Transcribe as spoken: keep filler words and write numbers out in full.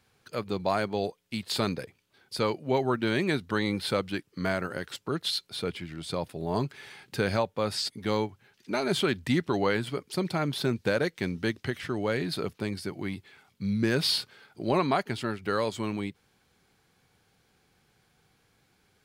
of the Bible each Sunday. So what we're doing is bringing subject matter experts, such as yourself, along to help us go not necessarily deeper ways, but sometimes synthetic and big picture ways of things that we miss. One of my concerns, Daryl, is when we